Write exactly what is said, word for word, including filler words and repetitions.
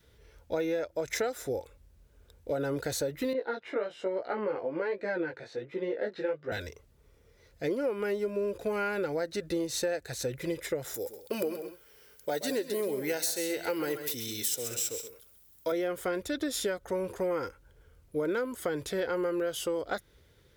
Oye Otrafo. Onam kasadwini atwerɛ so ama Oman Ghana kasadwini agyina brane. Enye Oman yi mu nko a na wagye din sɛ kasadwini twerɛfo. Mmom, wagye ne din wɔ wiase aman pii so nso. Oye Mfante de hyia kronkron a wɔnam Mfante amamrɛ so